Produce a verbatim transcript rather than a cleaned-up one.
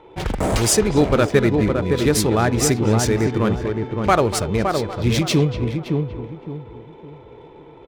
Você ligou para a Telepio Energia Solar e Segurança Eletrônica. Para orçamentos, digite um.